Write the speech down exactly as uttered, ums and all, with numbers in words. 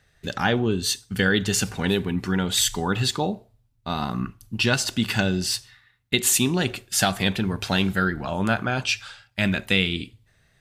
I was very disappointed when Bruno scored his goal, um, just because it seemed like Southampton were playing very well in that match and that they